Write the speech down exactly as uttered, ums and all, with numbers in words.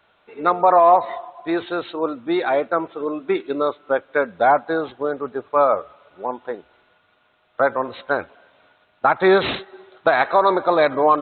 number of pieces will be, items will be inspected. That is going to differ one thing. Try to understand. That is the economical advantage.